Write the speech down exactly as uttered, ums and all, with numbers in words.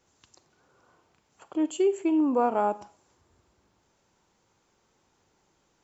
включи фильм борат